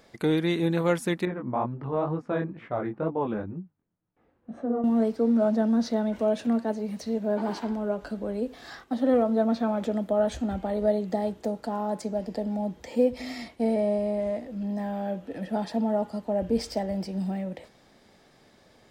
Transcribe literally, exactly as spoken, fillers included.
Query ইউনিভার্সিটির মামধোয়া হোসেন সারিতা বলেন, আসসালামু আলাইকুম। রমজান মাসে আমি পড়াশোনার কাজের ক্ষেত্রে যেভাবে ভারসাম্য রক্ষা করি, আসলে রমজান মাসে আমার জন্য পড়াশোনা, পারিবারিক দায়িত্ব, কাজ, ইবাদতের মধ্যে ভারসাম্য রক্ষা করা বেশ চ্যালেঞ্জিং হয়ে ওঠে।